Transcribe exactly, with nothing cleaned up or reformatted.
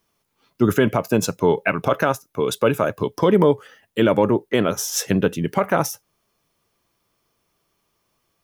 Du kan finde Papsnenser på Apple Podcast, på Spotify, på Podimo, eller hvor du ellers henter dine podcasts.